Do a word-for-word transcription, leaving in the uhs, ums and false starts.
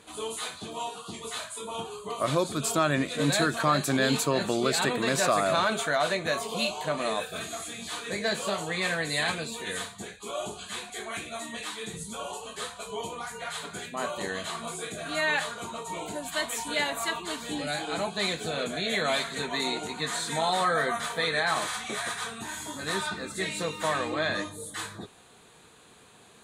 I hope it's not an intercontinental that's, that's ballistic heat. I don't missile. Think that's a contrail. I think that's heat coming off them. I think that's something re-entering the atmosphere. That's my theory. Yeah, because that's yeah, it's definitely heat. But I, I don't think it's a meteorite because it'd be it gets smaller and fade out. It is. It's getting so far away.